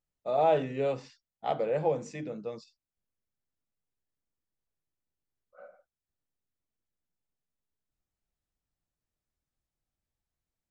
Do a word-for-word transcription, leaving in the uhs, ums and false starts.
Ay, Dios. Ah, pero eres jovencito entonces.